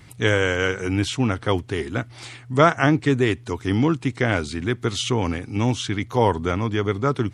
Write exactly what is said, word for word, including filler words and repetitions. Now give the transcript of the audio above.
eh, nessuna cautela. Va anche detto che in molti casi le persone non si ricordano di aver dato il